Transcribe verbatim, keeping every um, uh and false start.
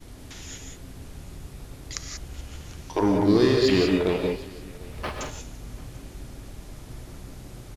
Круглое зеркало.